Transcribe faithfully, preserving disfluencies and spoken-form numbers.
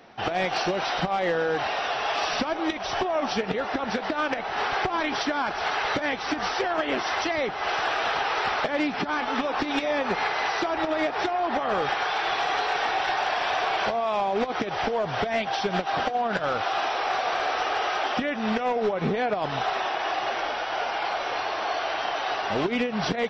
Banks looks tired. Sudden explosion. Here comes Adonik. Body shots. Banks in serious shape. Eddie Cotton looking in. Suddenly it's over. Oh, look at poor Banks in the corner. Didn't know what hit him. We didn't take